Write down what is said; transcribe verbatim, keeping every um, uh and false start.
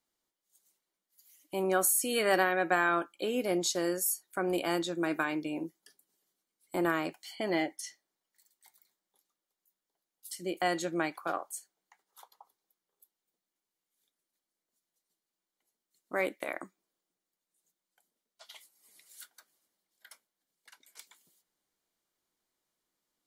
And you'll see that I'm about eight inches from the edge of my binding, and I pin it to the edge of my quilt. Right there.